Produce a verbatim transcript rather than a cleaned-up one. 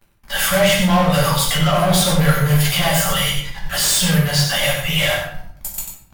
The fresh molecules can also be removed carefully as soon as they appear.